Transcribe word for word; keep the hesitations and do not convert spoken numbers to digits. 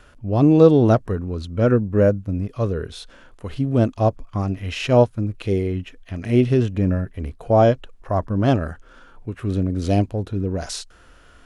One little leopard was better bred than the others, for he went up on a shelf in the cage and ate his dinner in a quiet, proper manner, which was an example to the rest.